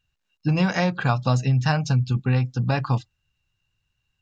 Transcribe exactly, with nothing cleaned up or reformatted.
The new aircraft was intended to break the back of